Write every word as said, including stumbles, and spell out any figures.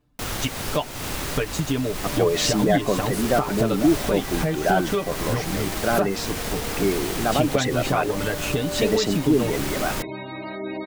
警告：本期节目有详列详细大家的备胎说车容易赞，请关注一下我们的全新微信公众号。